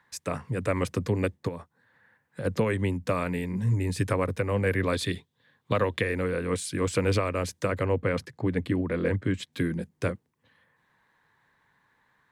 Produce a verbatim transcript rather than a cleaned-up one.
ja tämmöistä tunnettua toimintaa, niin, niin sitä varten on erilaisia varokeinoja, joissa, joissa ne saadaan sitten aika nopeasti kuitenkin uudelleen pystyyn, että